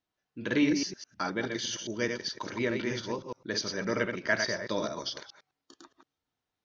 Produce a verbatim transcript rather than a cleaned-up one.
Reese, al ver que sus juguetes corrían riesgo, les ordenó replicarse a toda costa.